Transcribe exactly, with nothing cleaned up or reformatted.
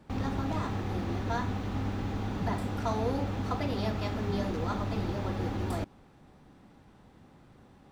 แล้วเขาด่าคนอื่นไหมปะแบบเขาเขาเป็นอย่างนี้กับแกคนเดียวหรือว่าเขาเป็นอย่างนี้กับคนอื่นด้วย